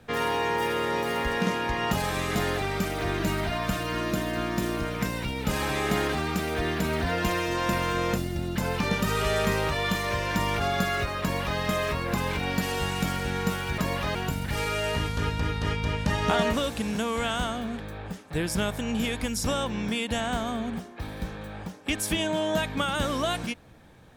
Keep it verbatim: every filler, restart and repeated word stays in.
I'm looking around, there's nothing here can slow me down. It's feeling like my lucky